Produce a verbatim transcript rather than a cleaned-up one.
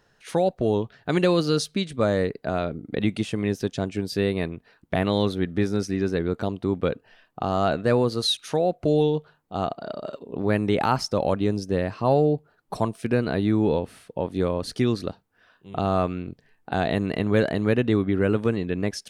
straw poll. I mean, there was a speech by uh, Education Minister Chan Chun Sing and panels with business leaders that we'll come to, but uh, there was a straw poll uh, when they asked the audience there, how confident are you of, of your skills lah? Mm. Um, uh, and and whether and whether they will be relevant in the next